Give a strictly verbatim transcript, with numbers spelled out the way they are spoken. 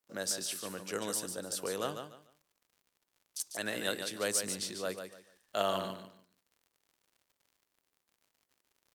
message from a journalist in Venezuela. And then, you know, she writes me and she's like, um,